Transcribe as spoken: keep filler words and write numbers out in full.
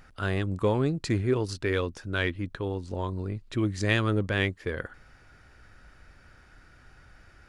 "I am going to Hillsdale tonight," he told Longley, "to examine the bank there."